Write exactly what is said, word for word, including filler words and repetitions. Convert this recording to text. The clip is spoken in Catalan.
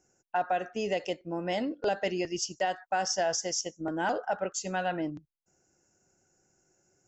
A partir d'aquest moment, la periodicitat passa a ser setmanal aproximadament.